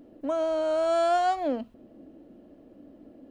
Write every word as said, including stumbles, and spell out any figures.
มึง